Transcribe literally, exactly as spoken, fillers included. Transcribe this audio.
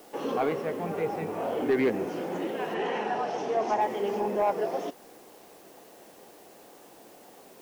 A veces acontece de violencia. Para Telemundo, a propósito